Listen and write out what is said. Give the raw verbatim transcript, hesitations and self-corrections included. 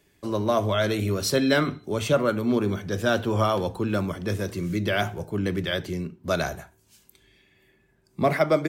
صلى الله عليه وسلم. وشر الأمور محدثاتها وكل محدثة بدعة وكل بدعة ضلالة. مرحبا